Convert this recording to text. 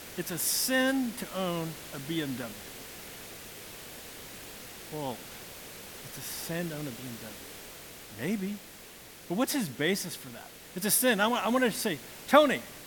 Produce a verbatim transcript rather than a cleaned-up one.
It's a sin to own a B M W. Well, it's a sin to own a B M W. Maybe. But what's his basis for that? It's a sin. I want, I want to say, Tony,